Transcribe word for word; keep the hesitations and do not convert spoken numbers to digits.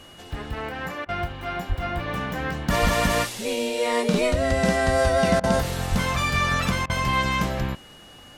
Me and you.